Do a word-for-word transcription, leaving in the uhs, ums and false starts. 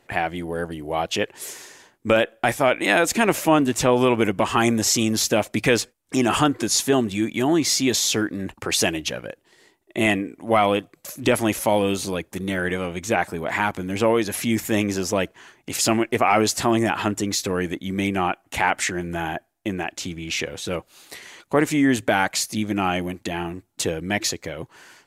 have you, wherever you watch it. But I thought, yeah, it's kind of fun to tell a little bit of behind the scenes stuff, because in a hunt that's filmed, you, you only see a certain percentage of it. And while it definitely follows like the narrative of exactly what happened, there's always a few things as like if someone, if I was telling that hunting story that you may not capture in that, in that T V show. So quite a few years back, Steve and I went down to Mexico